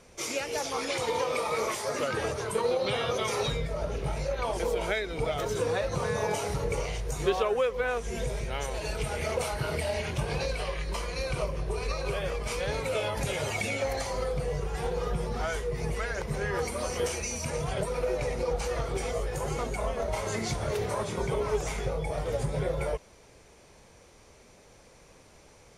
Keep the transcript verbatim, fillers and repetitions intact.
Yeah, I got my man. That's right. Man, no. There's some haters out there. Some haters, man. This your whip, fam? No. Damn, damn, damn, damn. Hey, man, serious.